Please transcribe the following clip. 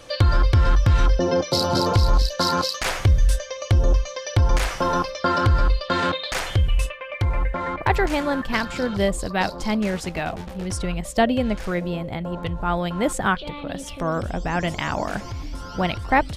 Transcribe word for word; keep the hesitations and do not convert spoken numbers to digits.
Roger Hanlon captured this about ten years ago. He was doing a study in the Caribbean and he'd been following this octopus for about an hour. When it crept